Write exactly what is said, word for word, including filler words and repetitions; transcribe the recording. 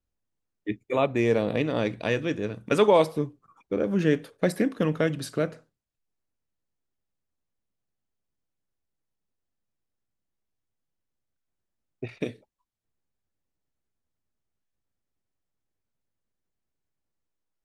Ladeira. Aí não, aí aí é doideira. Mas eu gosto. Eu levo jeito. Faz tempo que eu não caio de bicicleta.